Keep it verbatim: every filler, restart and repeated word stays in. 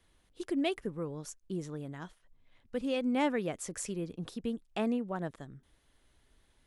He could make the rules easily enough, but he had never yet succeeded in keeping any one of them.